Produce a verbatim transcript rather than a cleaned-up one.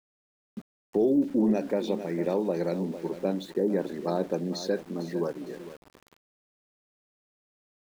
Fou una casa pairal de gran importància i arribà a tenir set masoveries.